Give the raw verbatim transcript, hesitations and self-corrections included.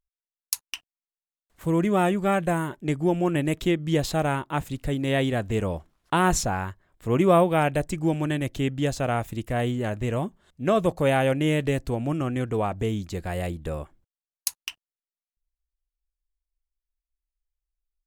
Bũrũri wa Uganda nĩguo mũnene kĩbiacara Afrika-inĩ ya irathĩro. Aca, bũrũri wa Uganda tiguo mũnene kĩbiacara Afrika ya irathĩro, no thoko yayo nĩ yendetwo mũno nĩ ũndũ wa bei njega ya indo.